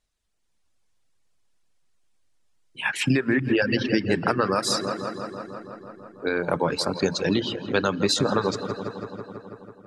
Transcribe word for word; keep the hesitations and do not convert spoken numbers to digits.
Ja, viele mögen die ja nicht wegen den Ananas. Äh, aber ich sag dir ganz ehrlich, wenn da ein bisschen Ananas drin